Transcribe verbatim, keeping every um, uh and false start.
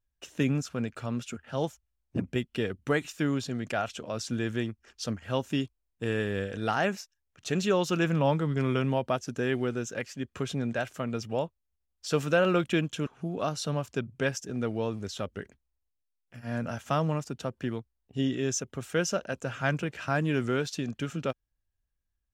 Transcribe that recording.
things when it comes to health and big uh, breakthroughs in regards to us living some healthy uh, lives, potentially also living longer. We're going to learn more about today where there's actually pushing on that front as well. So for that, I looked into who are some of the best in the world in this subject. And I found one of the top people. He is a professor at the Heinrich Heine University in Düsseldorf.